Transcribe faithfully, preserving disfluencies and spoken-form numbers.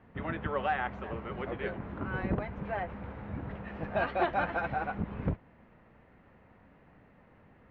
You wanted to relax a little bit. What did okay. you do? I went to bed.